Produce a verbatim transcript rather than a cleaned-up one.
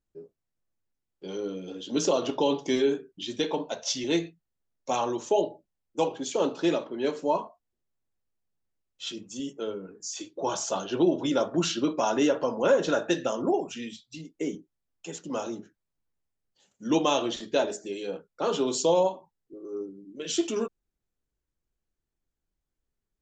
euh, je me suis rendu compte que j'étais comme attiré par le fond. Donc, je suis entré la première fois. J'ai dit, euh, c'est quoi ça? Je veux ouvrir la bouche, je veux parler, il n'y a pas moyen. J'ai la tête dans l'eau. Je dis, hey, qu'est-ce qui m'arrive? L'eau m'a rejeté à l'extérieur. Quand je ressors, euh, mais je suis toujours